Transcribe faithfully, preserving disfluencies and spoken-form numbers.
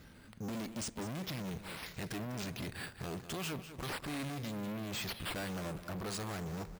были исполнителями этой музыки, тоже простые люди, не имеющие специального образования.